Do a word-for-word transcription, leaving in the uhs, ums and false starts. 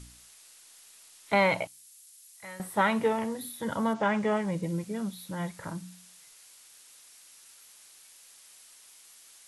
Ee, e, Sen görmüşsün ama ben görmedim biliyor musun Erkan?